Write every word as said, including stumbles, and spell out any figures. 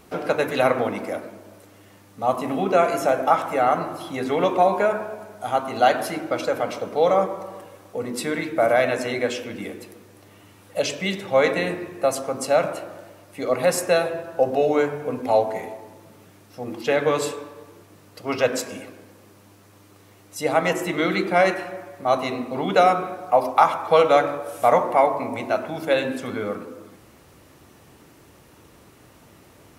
Gerade der Philharmoniker. Martin Ruda ist seit acht Jahren hier Solopauker. Er hat in Leipzig bei Stefan Stopora und in Zürich bei Rainer Seeger studiert. Er spielt heute das Konzert für Orchester, Oboe und Pauke von Grzegorz Dróżecki. Sie haben jetzt die Möglichkeit, Martin Ruda auf acht Kolberg Barockpauken mit Naturfällen zu hören.